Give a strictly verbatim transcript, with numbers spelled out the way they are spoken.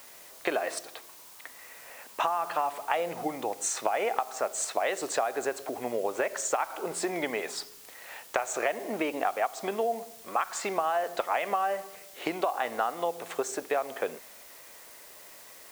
geleistet. Paragraph hundertzwei Absatz zwei Sozialgesetzbuch Nummer sechs sagt uns sinngemäß, dass Renten wegen Erwerbsminderung maximal dreimal hintereinander befristet werden können.